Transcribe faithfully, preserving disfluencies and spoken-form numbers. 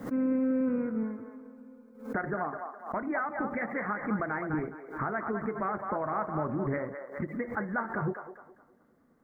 तर्जुमा, और ये आपको कैसे हाकिम बनाएंगे हालांकि उनके पास तौरात मौजूद है जिसमें अल्लाह का हुक्म